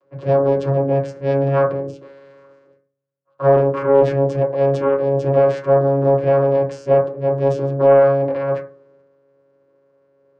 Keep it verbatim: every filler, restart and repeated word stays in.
I can't wait till the next thing happens. I encourage you to enter into that struggle look and accept that this is where I am at.